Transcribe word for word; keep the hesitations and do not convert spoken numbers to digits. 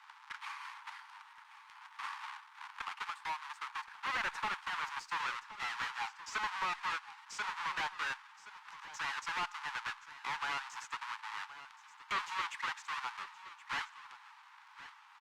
We've got a ton of cameras installed uh, right now. Some of them are upward, some of them are backward. It's, uh, it's a lot to do with it. All my arms are sticking with me. A G H breaks through the